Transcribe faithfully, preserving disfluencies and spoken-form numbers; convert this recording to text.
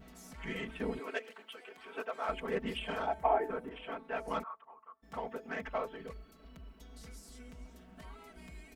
Puis, au niveau de l'agriculture, c'est dommage. Je voyais des champs à paille, là, des champs d'avoine, entre autres, complètement écrasés. Là.